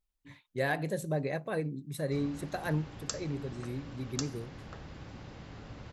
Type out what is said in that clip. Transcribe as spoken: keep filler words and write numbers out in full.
Ya kita sebagai apa bisa diciptaan ciptain gitu di di game itu.